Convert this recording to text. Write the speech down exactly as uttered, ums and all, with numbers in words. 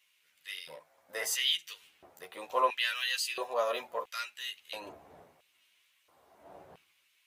de, de ese hito, de que un colombiano haya sido un jugador importante en